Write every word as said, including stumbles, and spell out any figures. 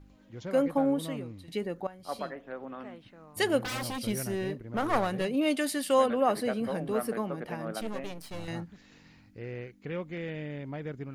跟空污是有直接的关系。这个关系其实蛮好玩的，因为就是说卢老师已经很多次跟我们谈气候变迁。